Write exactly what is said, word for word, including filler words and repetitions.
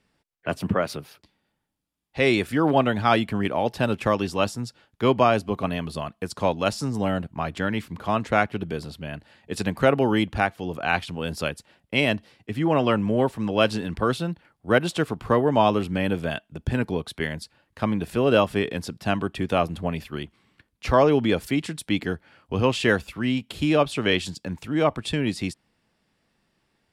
That's impressive. Hey, if you're wondering how you can read all ten of Charlie's lessons, go buy his book on Amazon. It's called Lessons Learned, My Journey from Contractor to Businessman. It's an incredible read packed full of actionable insights. And if you want to learn more from the legend in person, register for Pro Remodeler's main event, the Pinnacle Experience, coming to Philadelphia in September two thousand twenty-three. Charlie will be a featured speaker where he'll share three key observations and three opportunities he's